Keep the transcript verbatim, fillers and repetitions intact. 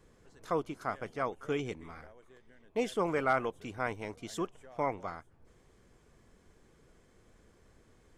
เท่าที่ข้าพเจ้าเคยเห็นมาในช่วงเวลาลบที่ร้ายแรงที่สุดห้องว่า